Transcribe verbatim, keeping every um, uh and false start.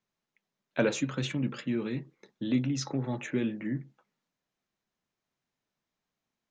À la suppression du prieuré, l'église conventuelle du